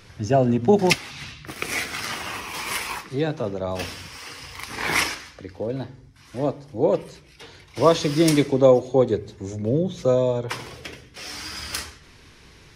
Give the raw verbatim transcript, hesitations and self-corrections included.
Взял липуху и отодрал. Прикольно. Вот, вот. Ваши деньги куда уходят? В мусор.